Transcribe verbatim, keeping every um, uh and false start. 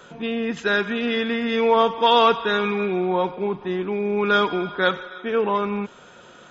في سبيلي وقاتلوا وقتلوا لأكفرن